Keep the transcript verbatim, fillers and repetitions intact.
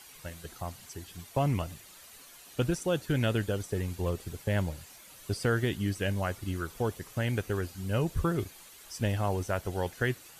claimed the compensation fund money. But this led to another devastating blow to the family. The surrogate used the N Y P D report to claim that there was no proof Sneha was at the World Trade